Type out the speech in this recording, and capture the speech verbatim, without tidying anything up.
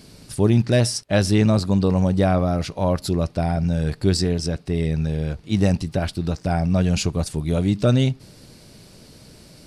forint lesz. Ez én azt gondolom, hogy Gyálváros arculatán, közérzetén, identitástudatán nagyon sokat fog javítani.